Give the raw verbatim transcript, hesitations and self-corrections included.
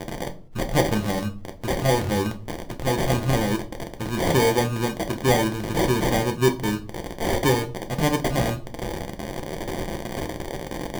the Tottenham, the Toho, the Tottenham, as it still represents the grave of the suicide of Ripley. Still, I have a plan.